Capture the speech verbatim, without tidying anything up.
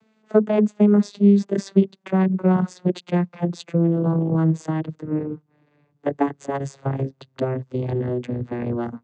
For beds they must use the sweet dried grass which Jack had strewn along one side of the room, but that satisfied Dorothy and Mildred very well.